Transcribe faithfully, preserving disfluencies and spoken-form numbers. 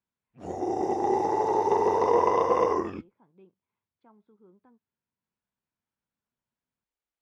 khẳng định trong xu hướng tăng